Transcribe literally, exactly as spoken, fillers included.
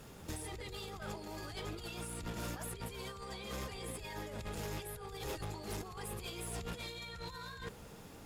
Ты мило улыбнись, освети улыбкой землю, и с улыбкой пусть здесь.